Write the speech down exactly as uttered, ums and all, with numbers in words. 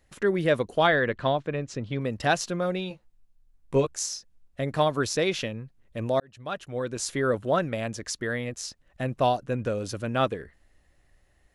After we have acquired a confidence in human testimony, books, and conversation, enlarge much more the sphere of one man's experience and thought than those of another.